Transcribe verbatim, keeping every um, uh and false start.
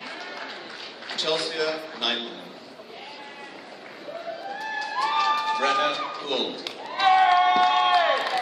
Chelsea Knightley. Brenna Gould.